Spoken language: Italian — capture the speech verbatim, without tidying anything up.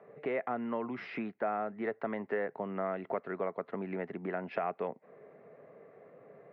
che hanno l'uscita direttamente con il quattro virgola quattro millimetri bilanciato.